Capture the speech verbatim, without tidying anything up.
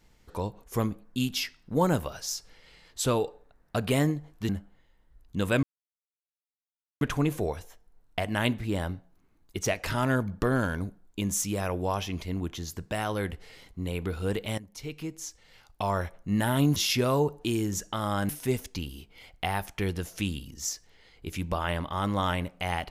from each one of us. So again, the November twenty-fourth at nine p m It's at Connor Byrne in Seattle, Washington, which is the Ballard neighborhood, and tickets are nine. Show is on fifty after the fees if you buy them online at